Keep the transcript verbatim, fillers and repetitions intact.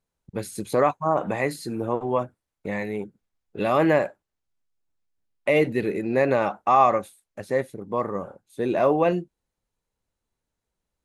بس بصراحة بحس ان هو يعني لو انا قادر ان انا اعرف اسافر بره في الاول،